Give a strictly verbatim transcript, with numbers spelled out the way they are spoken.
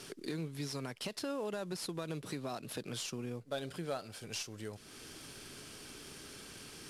irgendwie so einer Kette oder bist du bei einem privaten Fitnessstudio? Bei einem privaten Fitnessstudio.